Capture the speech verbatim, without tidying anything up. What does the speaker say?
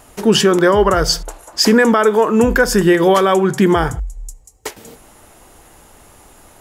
ejecución de obras. Sin embargo, nunca se llegó a la última.